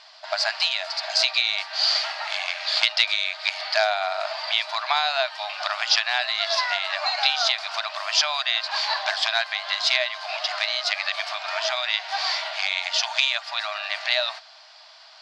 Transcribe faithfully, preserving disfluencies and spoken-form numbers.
pasantías, así que eh, gente que, que está bien formada, con profesionales de la justicia que fueron profesores, personal penitenciario con mucha experiencia que también fueron profesores, eh, sus guías fueron empleados